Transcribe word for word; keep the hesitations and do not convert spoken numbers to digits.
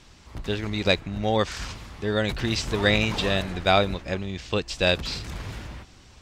there's gonna be like more. F they're gonna increase the range and the volume of enemy footsteps.